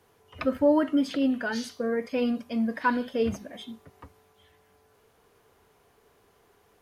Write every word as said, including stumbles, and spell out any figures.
The forward machine guns were retained in the kamikaze version.